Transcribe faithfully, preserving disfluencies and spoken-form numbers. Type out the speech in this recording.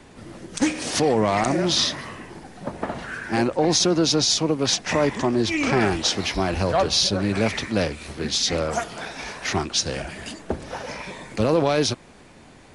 forearms. And also there's a sort of a stripe on his pants, which might help us, in the left leg of his uh, trunks there. But otherwise...